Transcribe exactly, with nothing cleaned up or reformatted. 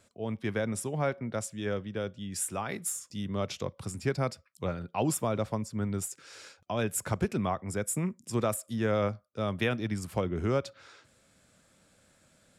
Und wir werden es so halten, dass wir wieder die Slides, die Merch dort präsentiert hat, oder eine Auswahl davon zumindest, als Kapitelmarken setzen, sodass ihr, äh, während ihr diese Folge hört,